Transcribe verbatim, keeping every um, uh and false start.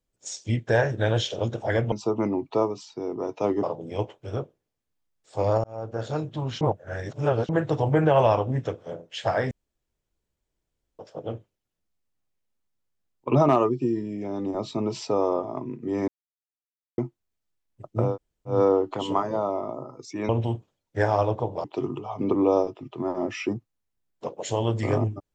السي في بتاعي ان انا اشتغلت في حاجات سفن وبتاع، بس بقيت أعجب. عربيات وكده. فدخلت وشو يعني قلت له غريب انت طمني على عربيتك مش عايز. فاهم. والله أنا عربيتي يعني أصلا لسه يعني آه، آه، كان عشان معايا سي إن برضه ليها علاقه ببعض. الحمد لله تلتمية وعشرين. طب ما شاء الله دي جامد.